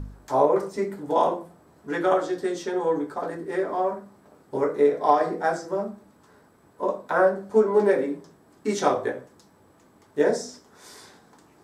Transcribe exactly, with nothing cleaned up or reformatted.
aortic valve regurgitation, or we call it A R or A I as well, and pulmonary, each of them. Yes?